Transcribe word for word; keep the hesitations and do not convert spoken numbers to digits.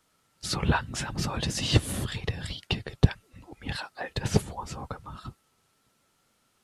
So langsam sollte sich Friederike Gedanken um ihre Altersvorsorge machen.